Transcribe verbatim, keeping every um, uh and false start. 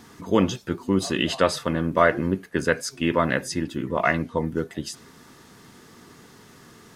Grund begrüße ich das von den beiden Mitgesetzgebern erzielte Übereinkommen wirklich.